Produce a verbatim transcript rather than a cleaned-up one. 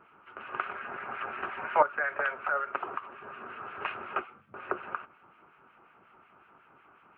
ten ten seven.